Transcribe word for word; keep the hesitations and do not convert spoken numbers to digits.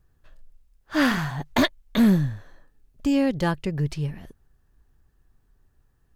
Dear Doctor Gutierrez,